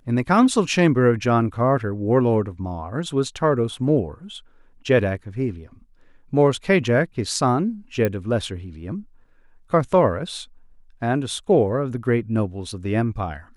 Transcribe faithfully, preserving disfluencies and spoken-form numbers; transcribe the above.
In the council chamber of John Carter, warlord of Mars, was Tardos Mors, Jeddak of Helium, Mors Kajak, his son, Jed of Lesser Helium, Carthoris, and a score of the great nobles of the empire.